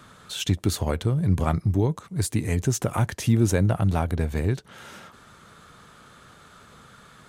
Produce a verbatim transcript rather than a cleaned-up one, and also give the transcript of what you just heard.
Es steht bis heute in Brandenburg, ist die älteste aktive Sendeanlage der Welt.